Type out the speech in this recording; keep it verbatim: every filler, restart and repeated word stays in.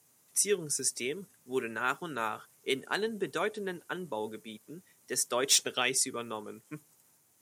Zierungssystem wurde nach und nach in allen bedeutenden Anbaugebieten des Deutschen Reichs übernommen.